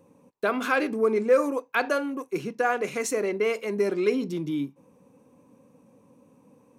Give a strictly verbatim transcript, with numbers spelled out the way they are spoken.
tamharit woni lewru adandu e hitande hesere nde e nder leydi ndi.